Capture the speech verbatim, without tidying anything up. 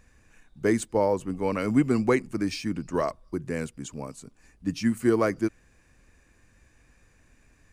Baseball's been going on, and we've been waiting for this shoe to drop with Dansby Swanson. Did you feel like this?